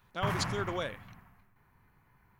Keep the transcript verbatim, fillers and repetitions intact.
Now it is cleared away.